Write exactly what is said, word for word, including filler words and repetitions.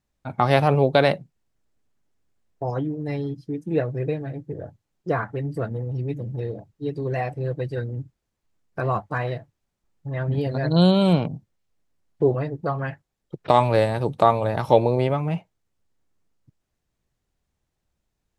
เอาแค่ท่อนฮุกก็ได้ขออยู่ในชีวิตเหลือเธอได้ไหมคือแบบอยากเป็นส่วนหนึ่งในชีวิตของเธออะที่จะดูแลเธอไปจนตลอดไปอ่ะแนวนี้อะอืก็มถูกไหมถูกต้องไหมถูกต้องเลยนะถูกต้องเลยอ่ะของมึงมีบ้างไหม